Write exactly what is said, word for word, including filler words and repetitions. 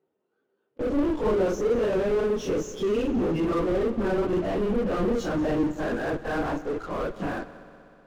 بدون خلاصه رایان چسکی، مدیر عامل مرا به دلیل دانشم در این صنعت دعوت به کار کرد.